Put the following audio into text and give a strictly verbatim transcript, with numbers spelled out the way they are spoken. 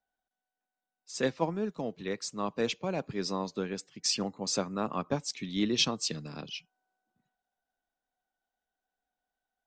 Ces formules complexes n'empêchent pas la présence de restrictions concernant en particulier l'échantillonnage.